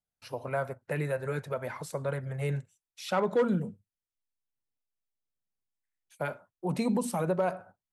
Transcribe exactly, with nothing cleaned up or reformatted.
شغلها، فبالتالي ده دلوقتي بقى بيحصل ضرائب منين؟ الشعب كله. ف وتيجي تبص على ده بقى،